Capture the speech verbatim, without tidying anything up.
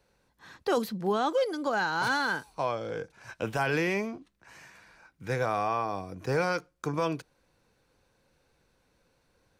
또 여기서 뭐 하고 있는 거야? 어, 달링, 내가 내가 금방